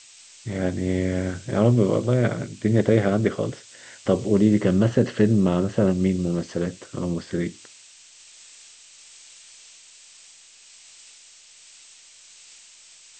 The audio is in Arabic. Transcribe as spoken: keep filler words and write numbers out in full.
يعني يا رب والله الدنيا تايهة عندي خالص. طب قولي لي، كان مثل فيلم مع مثلا مين ممثلات أو ممثلين؟